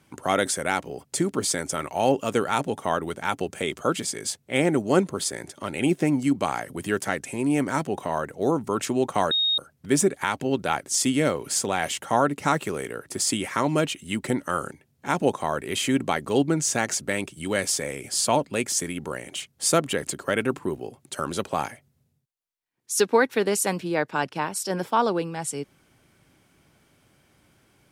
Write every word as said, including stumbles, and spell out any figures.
Products at Apple, two percent on all other Apple Card with Apple Pay purchases, and one percent on anything you buy with your titanium Apple Card or virtual card. Visit apple.co slash card calculator to see how much you can earn. Apple Card issued by Goldman Sachs Bank U S A, Salt Lake City branch. Subject to credit approval. Terms apply. Support for this N P R podcast and the following message.